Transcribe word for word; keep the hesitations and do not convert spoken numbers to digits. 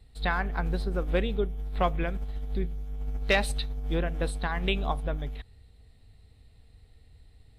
understand, and this is a very good problem to test your understanding of the mechanics.